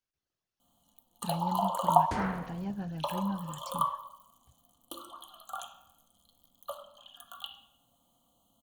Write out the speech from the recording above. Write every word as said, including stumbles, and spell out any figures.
trayendo información detallada del Reino de la China.